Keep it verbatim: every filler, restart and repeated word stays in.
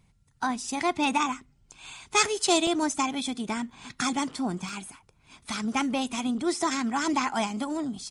عاشق پدرم. وقتی چهره مضطربش رو دیدم قلبم تندتر زد. فهمیدم بهترین دوست و همراه هم در آینده اون میشه.